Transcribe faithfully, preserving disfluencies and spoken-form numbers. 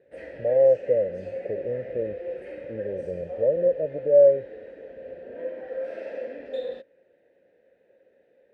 small thing could increase either the enjoyment of the day